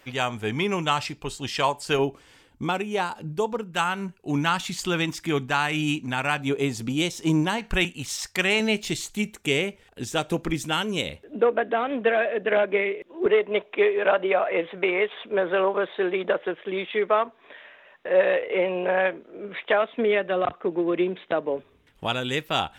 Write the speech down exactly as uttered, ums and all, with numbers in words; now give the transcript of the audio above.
v jménu našich poslušalců. Maria, dobrý den u naší slovenské oddaji na rádiu es bé es i najprej iskrené čestitky za to priznanie. Dobrý den, dra- drahý úředník rádia es bé es, mě zelo veselí, da se slyším in šťast mi je, da lahko govorim s tabo. Hvala lepa.